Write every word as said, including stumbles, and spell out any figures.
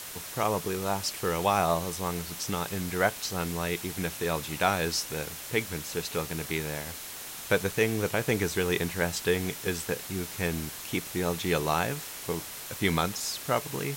will probably last for a while, as long as it's not in direct sunlight. Even if the algae dies, the pigments are still going to be there. But the thing that I think is really interesting is that you can keep the algae alive for a few months, probably,